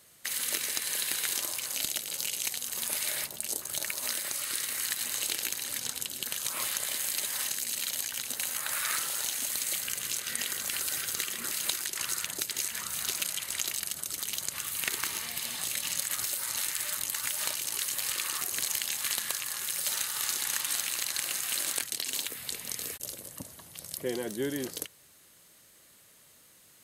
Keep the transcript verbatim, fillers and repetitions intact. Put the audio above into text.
Okay, now Judy's